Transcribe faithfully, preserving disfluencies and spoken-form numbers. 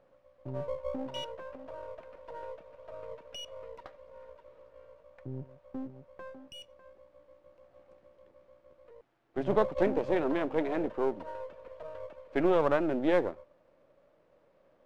Hvis du godt kunne tænke dig at se noget mere omkring Handyproben, find ud af, hvordan den virker,